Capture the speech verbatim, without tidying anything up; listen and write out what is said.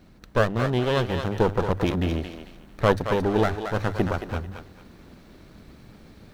ก่อนหน้านี้ก็ยังเห็นทั้งตัวปกติดีใครจะไปรู้ล่ะว่าเขาคิดแบบนั้น